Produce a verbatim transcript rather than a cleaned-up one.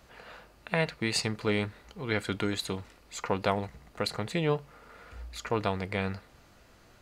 And we simply, all we have to do is to scroll down, press continue, scroll down again,